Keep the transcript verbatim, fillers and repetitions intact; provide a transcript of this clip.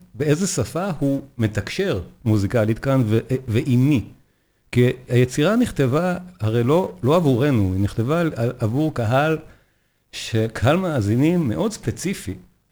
באיזה שפה הוא מתקשר מוזיקלית כאן ועם מי. כי היצירה נכתבה, הרי לא, לא עבורנו, היא נכתבה עבור קהל, שקהל מאזינים מאוד ספציפי.